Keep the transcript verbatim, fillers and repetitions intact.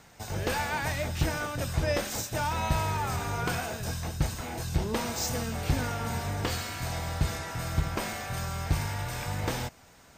like counterfeit stars. Watch them come.